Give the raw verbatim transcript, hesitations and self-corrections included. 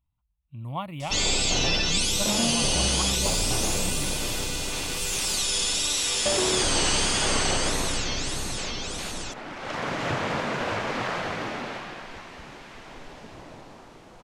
ᱱᱚᱣᱟ ᱨᱮᱭᱟᱜ